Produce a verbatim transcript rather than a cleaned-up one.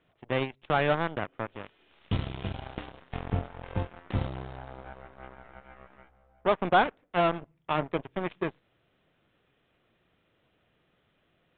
Today's Try Your Hand Out project. Welcome back. Um, I'm going to finish this